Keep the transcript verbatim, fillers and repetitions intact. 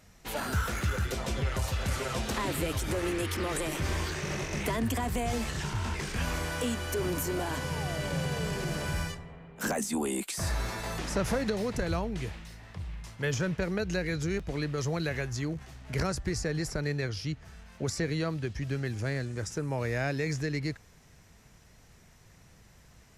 Avec Dominique Moret, Dan Gravel et Dom Dumas. Radio X. Sa feuille de route est longue, mais je vais me permettre de la réduire pour les besoins de la radio. Grand spécialiste en énergie au Cérium depuis deux mille vingt à l'Université de Montréal, ex-délégué